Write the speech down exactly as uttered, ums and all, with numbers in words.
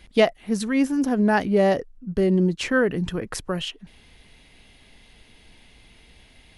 yet his reasons have not yet been matured into expression.